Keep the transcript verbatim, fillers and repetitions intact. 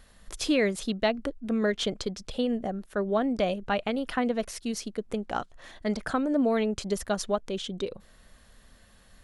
With tears, he begged the merchant to detain them for one day by any kind of excuse he could think of, and to come in the morning to discuss what they should do.